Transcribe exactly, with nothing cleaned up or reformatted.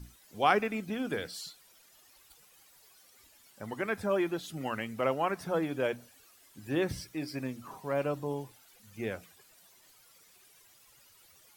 Why did he do this? And we're going to tell you this morning, but I want to tell you that this is an incredible gift.